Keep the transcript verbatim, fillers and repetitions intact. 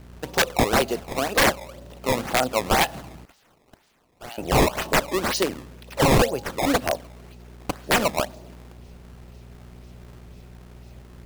He put a lighted candle in front of that and watch what we see. Oh, it's wonderful. Wonderful.